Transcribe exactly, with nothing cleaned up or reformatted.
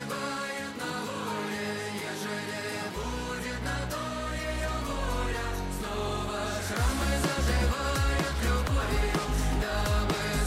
Бывает на воле, ежели будет на то ее воля. Снова шрамы заживают любовью, дабы